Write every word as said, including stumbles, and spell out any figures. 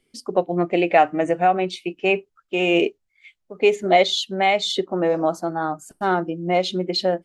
Desculpa por não ter ligado, mas eu realmente fiquei porque, porque isso mexe, mexe com o meu emocional, sabe? Mexe, me deixa